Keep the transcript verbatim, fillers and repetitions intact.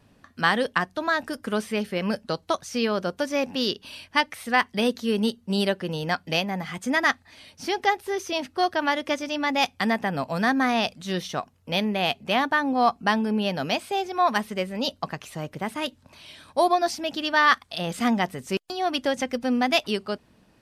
丸アットマーククロス エフエムドットシーオードットジェーピー、ファックスは ゼロきゅうに にーろくに の ゼロななはちなな。瞬間通信福岡丸かじりまで、あなたのお名前、住所、年齢、電話番号、番組へのメッセージも忘れずにお書き添えください。応募の締め切りは、えー、さんがつついたち金曜日到着分まで有効。